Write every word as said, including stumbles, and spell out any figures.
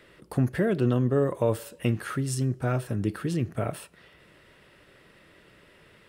compare the number of increasing path and decreasing path,